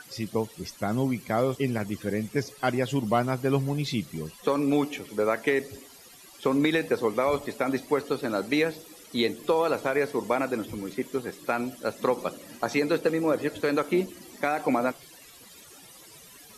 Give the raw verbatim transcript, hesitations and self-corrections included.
están ubicados en las diferentes áreas urbanas de los municipios. Son muchos, ¿verdad? Que son miles de soldados que están dispuestos en las vías y en todas las áreas urbanas de nuestros municipios están las tropas. Haciendo este mismo ejercicio que estoy viendo aquí, cada comandante.